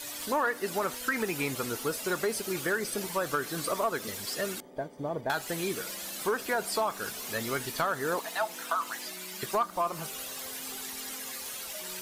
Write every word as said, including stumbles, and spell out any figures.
Lorette is one of three minigames on this list that are basically very simplified versions of other games, and that's not a bad thing either. First you had Soccer, then you had Guitar Hero, and now Kart Racing. If Rock Bottom has